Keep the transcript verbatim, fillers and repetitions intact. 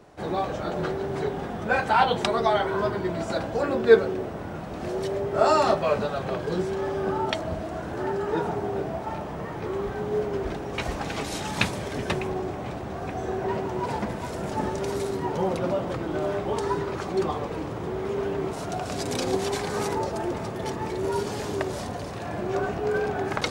لا مش عندي التلفزيون. لا تعالوا اتفرجوا على الحمام اللي بيسافر كله بلبن. اه بعد انا باخذ هو ده برضه البص يقول على طول.